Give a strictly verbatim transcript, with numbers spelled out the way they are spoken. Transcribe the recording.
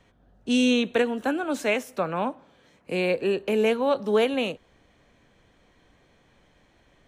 Y preguntándonos esto, ¿no? Eh, el, el ego duele.